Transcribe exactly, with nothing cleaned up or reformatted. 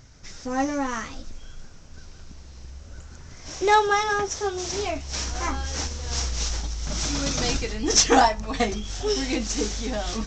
Want to ride? No, my mom's coming here. Uh, no. You wouldn't make it in the driveway. We're going to take you home.